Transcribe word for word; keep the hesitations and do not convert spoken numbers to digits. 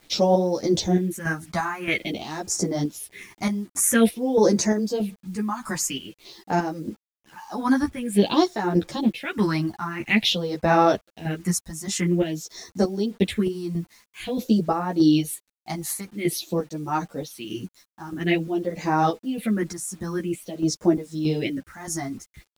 control in terms of diet and abstinence, and self-rule in terms of democracy. Um, one of the things that I found kind of troubling, uh, actually, about uh, this position was the link between healthy bodies and fitness for democracy. Um, and I wondered how, you know, from a disability studies point of view in the present,